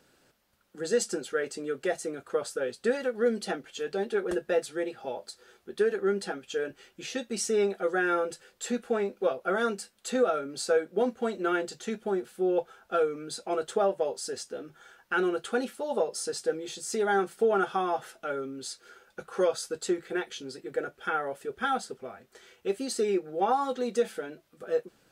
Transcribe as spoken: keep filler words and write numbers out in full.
resistance rating you're getting across those. Do it at room temperature, don't do it when the bed's really hot, but do it at room temperature, and you should be seeing around two point well around two ohms, so one point nine to two point four ohms on a twelve volt system, and on a twenty-four volt system you should see around four and a half ohms across the two connections that you're going to power off your power supply. If you see wildly different